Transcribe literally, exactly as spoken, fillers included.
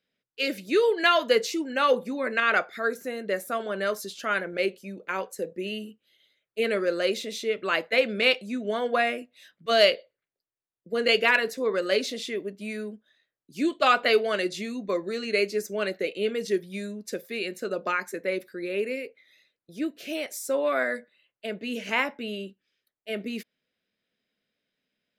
if you know that you know you are not a person that someone else is trying to make you out to be in a relationship, like they met you one way, but when they got into a relationship with you, you thought they wanted you, but really they just wanted the image of you to fit into the box that they've created. You can't soar and be happy and be